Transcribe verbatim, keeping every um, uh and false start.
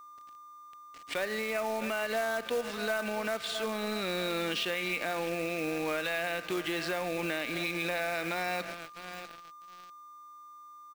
فاليوم لا تظلم نفس شيئا ولا تجزون إلا ما